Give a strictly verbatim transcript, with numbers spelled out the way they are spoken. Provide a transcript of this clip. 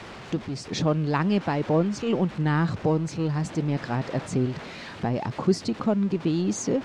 Du bist schon lange bei Bonsel und nach Bonsel hast du mir gerade erzählt, bei Akustikon gewesen.